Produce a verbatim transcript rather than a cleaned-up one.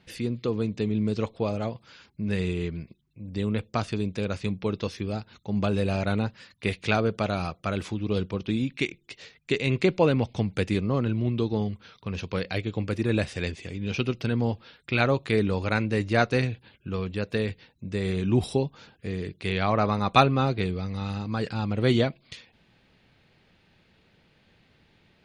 ciento veinte mil metros cuadrados de, de un espacio de integración puerto-ciudad con Valdelagrana que es clave para, para el futuro del puerto. ¿Y que, que, en qué podemos competir, ¿no? en el mundo con, con eso? Pues hay que competir en la excelencia. Y nosotros tenemos claro que los grandes yates, los yates de lujo, eh, que ahora van a Palma, que van a, a Marbella,